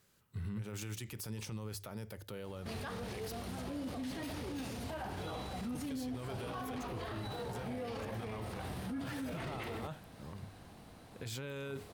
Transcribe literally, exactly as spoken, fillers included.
Mm-hmm. Že vždy, keď sa niečo nové stane, tak to je len keď si nové DLCčko zem, na Ukrajine. Že